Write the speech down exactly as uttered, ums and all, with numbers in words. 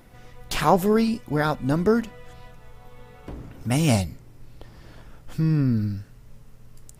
Cavalry were outnumbered? Man. Hmm.